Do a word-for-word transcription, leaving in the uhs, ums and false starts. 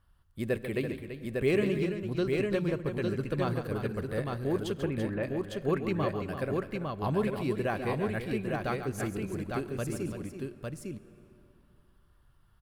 இதற்கிடையில் பேரணியின் முதல் திட்டமிடப்பட்ட நிறுத்தமாக கருதப்பட்ட போர்ச்சுகலில் உள்ள போர்ட்டிமாவோ நகரம் அமோரிக்கு எதிராக நஷ்டஈடு தாக்கல் செய்வது குறித்து பரிசீலி